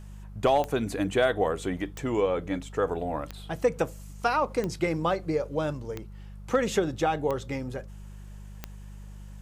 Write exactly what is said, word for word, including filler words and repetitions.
Dolphins and Jaguars, so you get Tua against Trevor Lawrence. I think the Falcons game might be at Wembley. Pretty sure the Jaguars game's at